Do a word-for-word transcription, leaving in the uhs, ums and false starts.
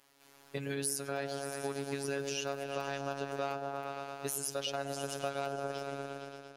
In Österreich, wo die Gesellschaft beheimatet war, ist es wahrscheinlich das Paradebeispiel.